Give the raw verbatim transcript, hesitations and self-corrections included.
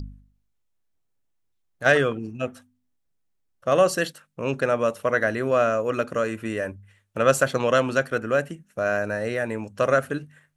ايوه بالظبط. خلاص قشطة، ممكن ابقى اتفرج عليه واقول لك رأيي فيه يعني. انا بس عشان ورايا مذاكرة دلوقتي، فانا ايه يعني مضطر اقفل.